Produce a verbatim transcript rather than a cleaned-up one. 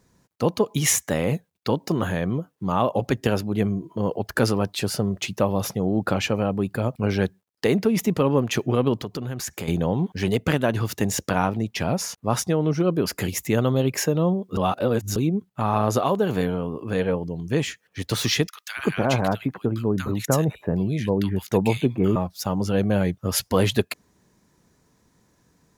Toto isté Tottenham mal, opäť teraz budem odkazovať, čo som čítal vlastne u Lukáša Vrablíka, že tento istý problém, čo urobil Tottenham s Kaneom, že nepredať ho v ten správny čas, vlastne on už urobil s Christianom Eriksenom, s Zlým a s Alderweireldom, vieš, že to sú všetko hráči, hráči, ktorí boli brutálne cení, boli že top of the game a samozrejme aj Splash the